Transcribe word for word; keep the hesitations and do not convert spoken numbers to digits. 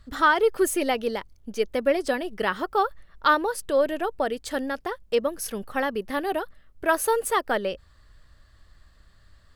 ଭାରି ଖୁସି ଲାଗିଲା ଯେତେବେଳେ ଜଣେ ଗ୍ରାହକ ଆମ ଷ୍ଟୋର୍‌ର ପରିଚ୍ଛନ୍ନତା ଏବଂ ଶୃଙ୍ଖଳା ବିଧାନର ପ୍ରଶଂସା କଲେ।